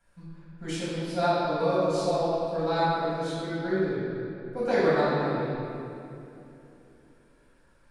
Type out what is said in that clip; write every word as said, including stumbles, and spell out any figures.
who should have sat below the salt for lack of this good breeding, but they were not ready.